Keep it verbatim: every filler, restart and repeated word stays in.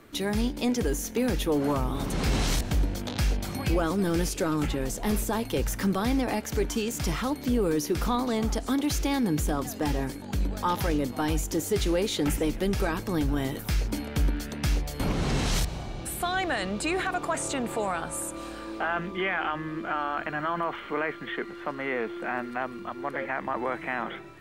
Journey into the spiritual world. Well-known astrologers and psychics combine their expertise to help viewers who call in to understand themselves better, offering advice to situations they've been grappling with. Simon, do you have a question for us? Um, yeah, I'm uh, in an on-off relationship for some years, and um, I'm wondering how it might work out.